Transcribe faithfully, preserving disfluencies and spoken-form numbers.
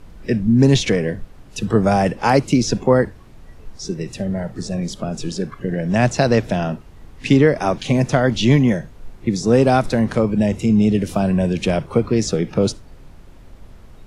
administrator to provide I T support. So they turned our presenting sponsor, ZipRecruiter, and that's how they found Peter Alcantar Junior He was laid off during COVID nineteen, needed to find another job quickly, so he posted